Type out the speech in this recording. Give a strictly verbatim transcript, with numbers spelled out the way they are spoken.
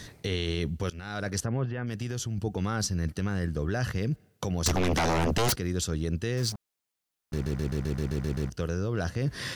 Eh, pues nada, ahora que estamos ya metidos un poco más en el tema del doblaje, como os he comentado antes, queridos oyentes, director de doblaje,